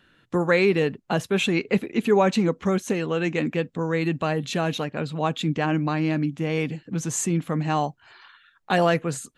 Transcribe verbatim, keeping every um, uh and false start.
berated, especially if, if you're watching a pro se litigant get berated by a judge, like I was watching down in Miami-Dade. It was a scene from hell. I like was